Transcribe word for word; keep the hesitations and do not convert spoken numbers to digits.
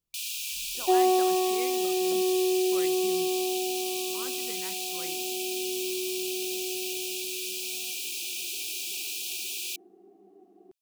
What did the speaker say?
So as Don Cherry looking for a dude, on to the next story.